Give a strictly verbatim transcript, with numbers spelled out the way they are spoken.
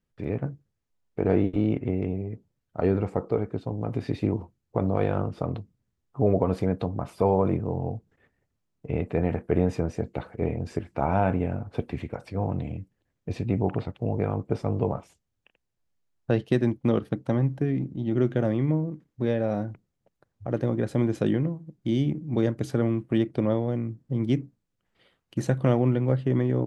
¿considera? Pero ahí eh, hay otros factores que son más decisivos cuando vaya avanzando, como conocimientos más sólidos, eh, tener experiencia en ciertas, eh, en ciertas áreas, certificaciones, ese tipo de cosas como que van empezando más. ¿Sabes qué? Te entiendo perfectamente y y yo creo que ahora mismo voy a ir a... Ahora tengo que ir a hacerme el desayuno y voy a empezar un proyecto nuevo en, en Git, quizás con algún lenguaje medio